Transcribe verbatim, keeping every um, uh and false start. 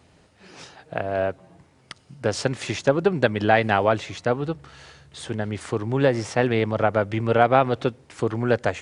در صنف ششته بودم، در لاین اول ششته بودم. سونمی فرمول از این سال به مربع بی مربع متو فرمول تشکیل